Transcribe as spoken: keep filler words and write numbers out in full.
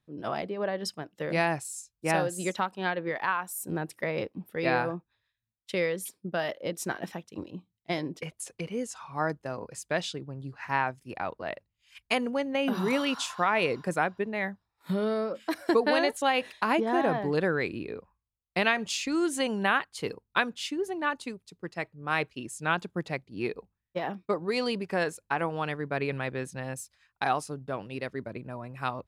no idea what I just went through. Yes. Yes. So you're talking out of your ass, and that's great for yeah. you. Cheers. But it's not affecting me. And it's it is hard though, especially when you have the outlet. And when they really try it, because I've been there. But when it's like, I yeah. could obliterate you. And I'm choosing not to. I'm choosing not to to protect my peace, not to protect you. Yeah. But really because I don't want everybody in my business. I also don't need everybody knowing how